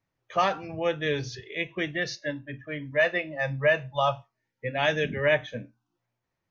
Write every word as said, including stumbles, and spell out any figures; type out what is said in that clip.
Cottonwood is equidistant between Redding and Red Bluff in either direction.